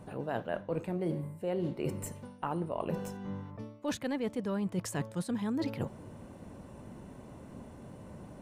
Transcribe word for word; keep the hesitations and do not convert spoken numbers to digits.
och värre, och det kan bli väldigt allvarligt. Forskarna vet idag inte exakt vad som händer i kroppen.